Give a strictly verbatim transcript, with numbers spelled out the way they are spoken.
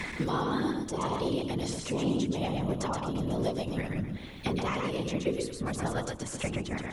Mama, Daddy, and a strange man were talking in the living room, and Daddy introduced Marcella to the stranger.